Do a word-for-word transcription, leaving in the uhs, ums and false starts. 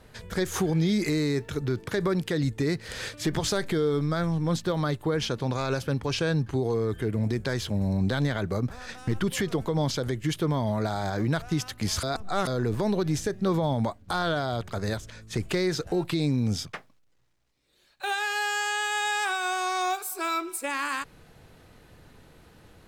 très fournie et de très bonne qualité. C'est pour ça que Monster Mike Welch attendra la semaine prochaine pour que l'on détaille son dernier album. Mais tout de suite, on commence avec justement la, une artiste qui sera à, le vendredi sept novembre à la Traverse. C'est Case Hawkins. Oh, sometimes